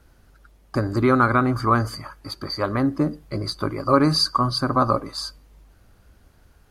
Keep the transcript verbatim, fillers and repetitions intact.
Tendría una gran influencia, especialmente en historiadores conservadores.